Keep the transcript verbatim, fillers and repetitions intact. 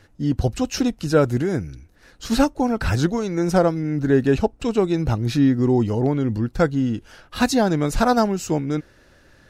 이 법조 출입 기자들은 수사권을 가지고 있는 사람들에게 협조적인 방식으로 여론을 물타기 하지 않으면 살아남을 수 없는